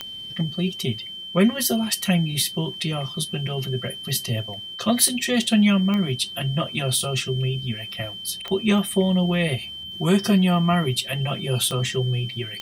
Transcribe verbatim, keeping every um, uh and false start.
Completed. When was the last time you spoke to your husband over the breakfast table? Concentrate on your marriage and not your social media accounts. Put your phone away. Work on your marriage and not your social media accounts.